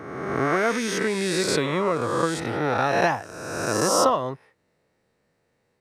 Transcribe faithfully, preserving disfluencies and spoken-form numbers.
wherever you stream music, so you are the first to hear about that. This song